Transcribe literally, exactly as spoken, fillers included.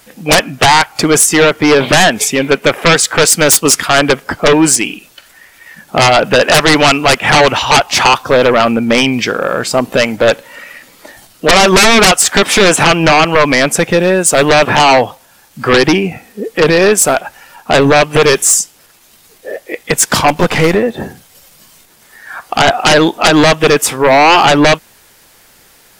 went back to a syrupy event, you know, that the first Christmas was kind of cozy, uh, that everyone like held hot chocolate around the manger or something. But what I love about Scripture is how non-romantic it is. I love how gritty it is. I, I love that it's it's complicated. I, I I love that it's raw. I love